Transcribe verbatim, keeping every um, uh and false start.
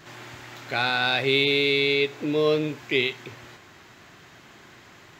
Kahit munti